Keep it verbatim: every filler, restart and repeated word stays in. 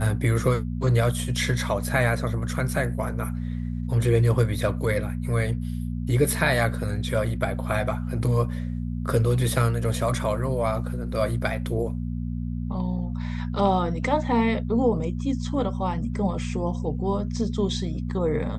呃，比如说如果你要去吃炒菜呀，像什么川菜馆呐、我们这边就会比较贵了，因为一个菜呀可能就要一百块吧，很多很多就像那种小炒肉啊，可能都要一百多。哦，呃，你刚才如果我没记错的话，你跟我说火锅自助是一个人